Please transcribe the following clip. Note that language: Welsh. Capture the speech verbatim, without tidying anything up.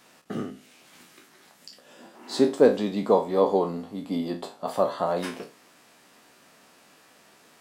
Sut fedri di gofio hwn i gyd a pharhau?